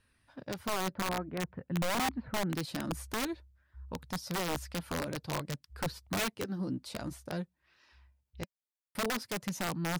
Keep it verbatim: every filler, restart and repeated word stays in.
företaget Lund hundtjänster och det svenska företaget Kustmarken hundtjänster. Två ska tillsammans